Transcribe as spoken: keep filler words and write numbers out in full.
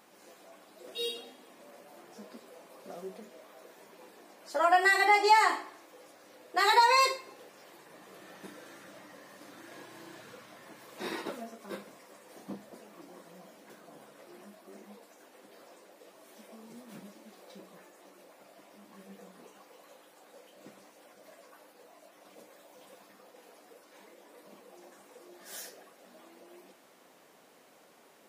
Seroda na kada dia. Na kada David.